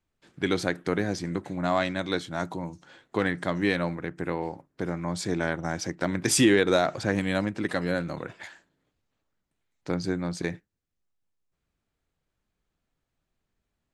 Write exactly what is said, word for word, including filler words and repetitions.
de los actores haciendo como una vaina relacionada con, con el cambio de nombre, pero, pero no sé la verdad exactamente si de verdad, o sea, genuinamente le cambiaron el nombre. Entonces, no sé.